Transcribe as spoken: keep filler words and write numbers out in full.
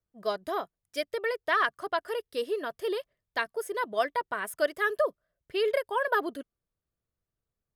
ଗଧ । ଯେତେବେଳେ ତା' ଆଖପାଖରେ କେହି ନଥିଲେ, ତାକୁ ସିନା ବଲ୍‌ଟା ପାସ୍ କରିଥାନ୍ତୁ । ଫିଲ୍ଡରେ କ'ଣ ଭାବୁଥିଲୁ?